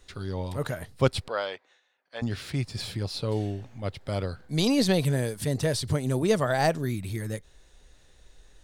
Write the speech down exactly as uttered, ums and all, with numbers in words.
for you all. Okay. Foot spray. And your feet just feel so much better. Meanie is making a fantastic point. You know, we have our ad read here that